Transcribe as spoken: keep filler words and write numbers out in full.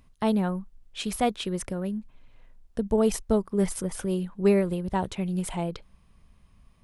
"I know. She said she was going." The boy spoke listlessly, wearily, without turning his head.